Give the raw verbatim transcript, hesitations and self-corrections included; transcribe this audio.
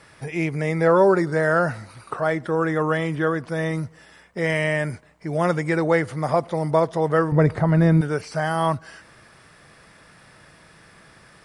evening. They're already there. Christ already arranged everything, and he wanted to get away from the hustle and bustle of everybody coming into the town.